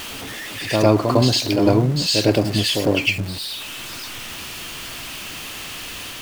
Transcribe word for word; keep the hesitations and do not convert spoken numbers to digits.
Thou comest alone, set of misfortunes.